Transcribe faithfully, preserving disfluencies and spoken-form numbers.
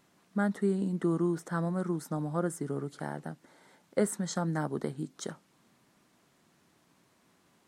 من توی این دو روز تمام روزنامه ها رو زیر و رو کردم. اسمشم نبوده هیچ جا.